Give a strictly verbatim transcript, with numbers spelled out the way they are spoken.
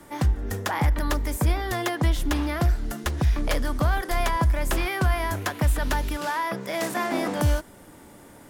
Поэтому ты сильно любишь меня. Иду гордая, красивая, пока собаки лают и завидуют.